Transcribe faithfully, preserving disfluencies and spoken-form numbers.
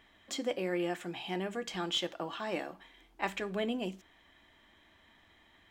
to the area from Hanover Township, Ohio, after winning a